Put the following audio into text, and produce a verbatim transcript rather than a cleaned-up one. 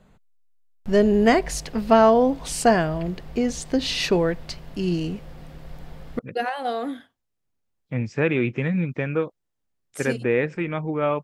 The next vowel sound is the short E. Jugado. ¿En serio? ¿Y tienes Nintendo tres D S y no has jugado